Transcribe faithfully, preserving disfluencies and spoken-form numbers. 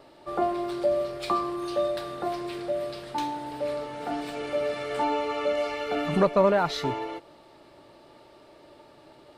আমরা তাহলে আসি।